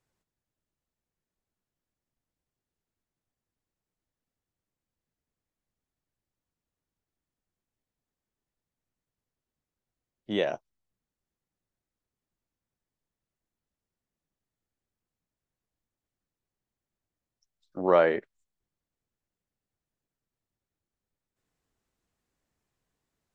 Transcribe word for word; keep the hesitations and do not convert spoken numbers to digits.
Yeah. Right.